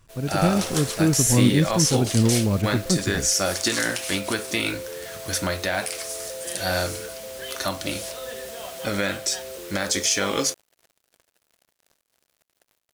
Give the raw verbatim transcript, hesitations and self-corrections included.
But it depends uh, for its truth upon the instance of a general logical went principle. to this uh, dinner banquet thing with my dad, um, company, event, magic show. It was